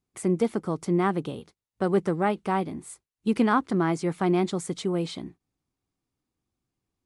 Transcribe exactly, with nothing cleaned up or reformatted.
and difficult to navigate, but with the right guidance, you can optimize your financial situation.